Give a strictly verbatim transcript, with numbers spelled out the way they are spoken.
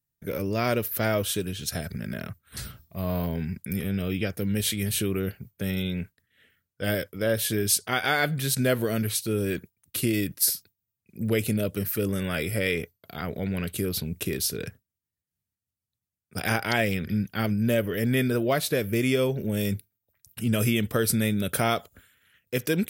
A lot of foul shit is just happening now. Um, you know, you got the Michigan shooter thing. That that's just I, I've just never understood kids waking up and feeling like, hey, I, I want to kill some kids today. Like I, I ain't I've never and then to watch that video when, you know, he impersonating a cop. If them